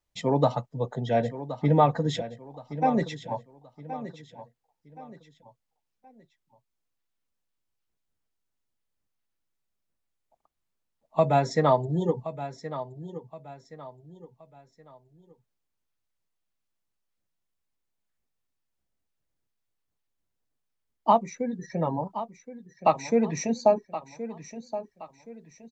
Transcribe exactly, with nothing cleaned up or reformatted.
O da haklı bakınca hani. Benim arkadaşım. Ben de çıkmam. Ben de çıkmam. Ben de çıkmam. Ben de çıkmam. Ha ben seni anlıyorum. Ha ben seni anlıyorum. Ha ben seni anlıyorum. Ha ben seni anlıyorum. Abi şöyle düşün ama. Abi şöyle düşün. Bak şöyle düşün sen. Bak şöyle düşün sen. Bak şöyle düşün.